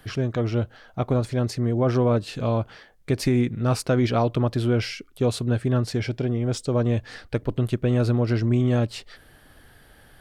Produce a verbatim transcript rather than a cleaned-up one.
myšlienkach, že ako nad financiami uvažovať. Keď si nastavíš a automatizuješ tie osobné financie, šetrenie, investovanie, tak potom tie peniaze môžeš míňať